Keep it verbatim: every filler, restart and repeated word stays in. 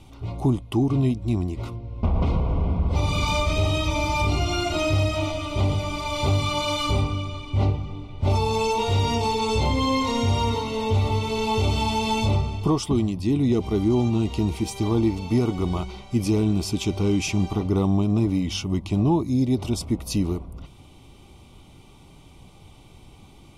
Культурный дневник. Прошлую неделю я провел на кинофестивале в Бергамо, идеально сочетающем программы новейшего кино и ретроспективы.